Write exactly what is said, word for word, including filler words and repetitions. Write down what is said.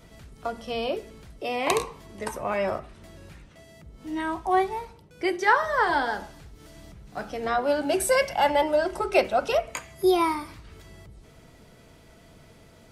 Okay, and this oil. Now oil. Good job. Okay, now we'll mix it and then we'll cook it, okay? Yeah.